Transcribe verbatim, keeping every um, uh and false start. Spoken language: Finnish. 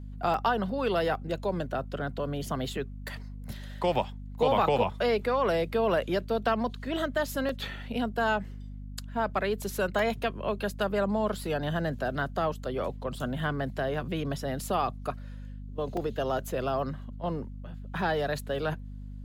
Aino Huilaja ja kommentaattorina toimii Sami Sykkö. Kova, kova, kova. kova. Ko- eikö ole, eikö ole. Ja tuota, mutta kyllähän tässä nyt ihan tämä hääpari itsessään, tai ehkä oikeastaan vielä Morsian ja hänen nämä taustajoukkonsa, niin hämmentää ihan viimeiseen saakka. Voin kuvitella, että siellä on, on hääjärjestäjillä